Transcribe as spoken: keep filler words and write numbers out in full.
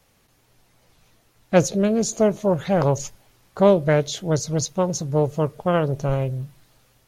As Minister for Health, Colbert was responsible for quarantine.